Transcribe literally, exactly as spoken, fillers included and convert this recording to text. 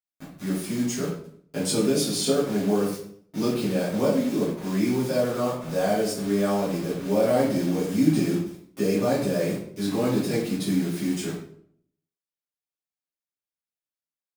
your future. And so this is certainly worth looking at. And whether you agree with that or not, that is the reality, that what I do, what you do day by day is going to take you to your future.